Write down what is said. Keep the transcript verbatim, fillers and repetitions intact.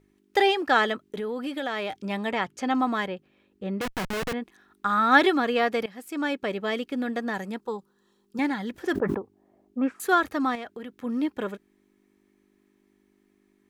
ഇത്രയും കാലം രോഗികളായ ഞങ്ങടെ അച്ഛനമ്മമാരെ എൻറെ സഹോദരൻ ആരും അറിയാതെ രഹസ്യമായി പരിപാലിക്കുന്നുണ്ടെന്ന് അറിഞ്ഞപ്പോ ഞാൻ അത്ഭുതപ്പെട്ടു. നിസ്വാർത്ഥമായ ഒരു പുണ്യപ്രവൃത്തി.